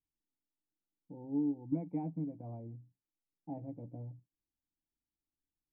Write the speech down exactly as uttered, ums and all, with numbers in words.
ओ मैं कैच में लेता भाई, ऐसा करता मैं।